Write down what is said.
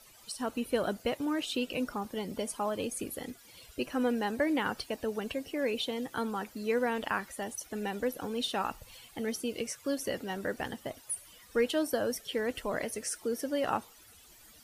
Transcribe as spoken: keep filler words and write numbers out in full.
to help you feel a bit more chic and confident this holiday season. Become a member now to get the winter curation, unlock year-round access to the members-only shop, and receive exclusive member benefits. Rachel Zoe's Curateur is exclusively off